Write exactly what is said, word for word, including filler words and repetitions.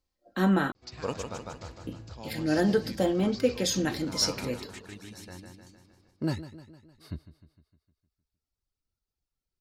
ama, ignorando totalmente que es un agente secreto.